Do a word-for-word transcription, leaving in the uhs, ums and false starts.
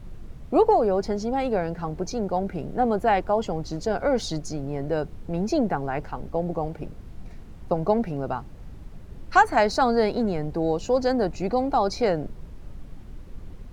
如果由陈其迈一个人扛不尽公平，那么在高雄执政二十几年的民进党来扛公不公平？总公平了吧？他才上任一年多，说真的，鞠躬道歉，